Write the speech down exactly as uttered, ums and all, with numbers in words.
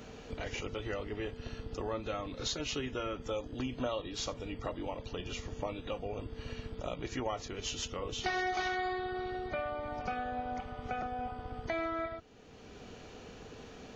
actually, but here I'll give you the rundown. Essentially, the, the lead melody is something you probably want to play just for fun to double, and um, if you want to, it just goes.